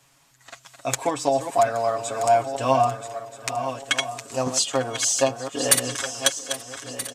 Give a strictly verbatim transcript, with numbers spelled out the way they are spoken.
Of course, all fire alarms are loud. Duh. Oh, duh. Now let's try to reset this.